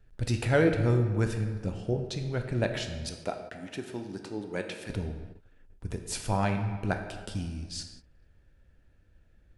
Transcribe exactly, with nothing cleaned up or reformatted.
but he carried home with him the haunting recollections of that beautiful little red fiddle with its fine black keys.